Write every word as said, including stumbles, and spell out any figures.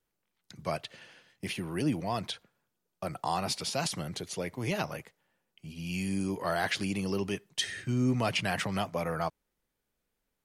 But if you really want an honest assessment, it's like, well, yeah, like you are actually eating a little bit too much natural nut butter and